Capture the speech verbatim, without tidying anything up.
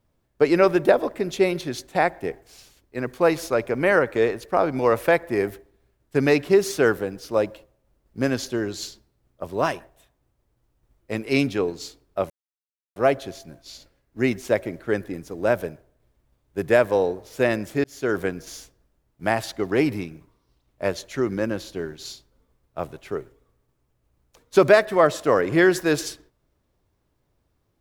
But you know, the devil can change his tactics. In a place like America, it's probably more effective to make his servants like ministers of light and angels of righteousness. Read Second Corinthians eleven. The devil sends his servants masquerading as true ministers of the truth. So back to our story. Here's this